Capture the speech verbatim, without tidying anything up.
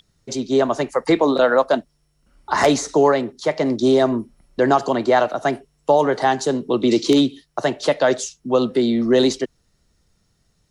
game. I think for people that are looking a high-scoring, kicking game, they're not going to get it. I think ball retention will be the key. I think kick-outs will be really strategic.